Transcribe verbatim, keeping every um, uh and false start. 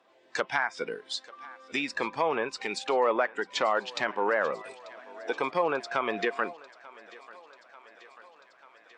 Capacitors. These components can store electric charge temporarily. The components come in different